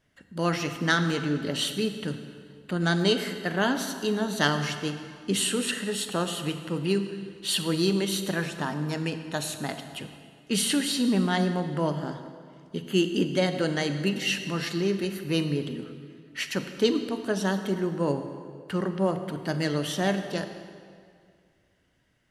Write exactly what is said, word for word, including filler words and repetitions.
Божих намірів для світу, то на них раз і назавжди Ісус Христос відповів своїми стражданнями та смертю. Ісусі ми маємо Бога, який іде до найбільш можливих вимірів, щоб тим показати любов, турботу та милосердя